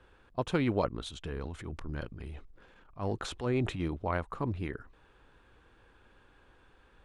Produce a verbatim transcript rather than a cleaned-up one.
I'll tell you what, Missus Dale, if you'll permit me. I'll explain to you why I've come here.